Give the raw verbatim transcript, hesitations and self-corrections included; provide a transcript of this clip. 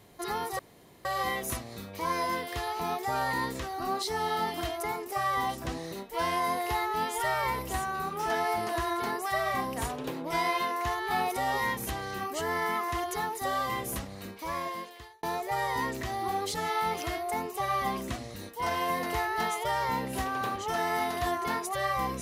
Todos, hello, hello, bonjour, guten Tag. Welcome, welcome, welcome, welcome, welcome, hello, bonjour, guten Tag. Hello, bonjour, guten Tag.